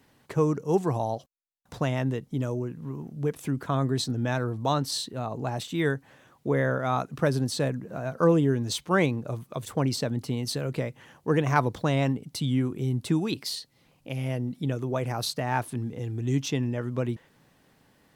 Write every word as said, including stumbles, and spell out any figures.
code overhaul plan that, you know, whipped through Congress in the matter of months uh, last year, where uh, the president said uh, earlier in the spring of, of twenty seventeen, said, okay, we're going to have a plan to you in two weeks. And, you know, the White House staff and, and Mnuchin and everybody